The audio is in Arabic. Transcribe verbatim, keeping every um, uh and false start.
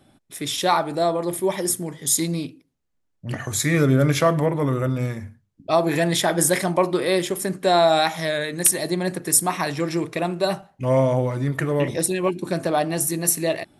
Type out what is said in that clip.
في الشعب ده برضه في واحد اسمه الحسيني. الحسيني ده بيغني شعبي برضه ولا بيغني ايه؟ اه بيغني شعب، ازاي كان برضه ايه، شفت انت ح- الناس القديمه اللي انت بتسمعها جورج والكلام ده. اه هو قديم كده برضه. الحسيني برضه كان تبع الناس دي، الناس اللي هي